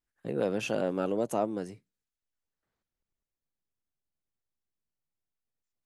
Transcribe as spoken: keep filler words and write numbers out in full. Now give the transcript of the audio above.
ايوه يا باشا، معلومات عامة دي.